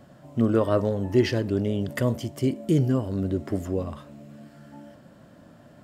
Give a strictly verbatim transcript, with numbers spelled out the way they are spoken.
Nous leur avons déjà donné une quantité énorme de pouvoir.